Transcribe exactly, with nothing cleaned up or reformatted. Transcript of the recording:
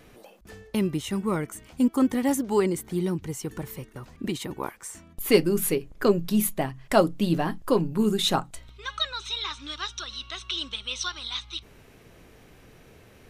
En Vision Works encontrarás buen estilo a un precio perfecto. Vision Works. Seduce, conquista, cautiva con Voodoo Shot. ¿No conocen las nuevas toallitas Clean Bebé Suave Elástico?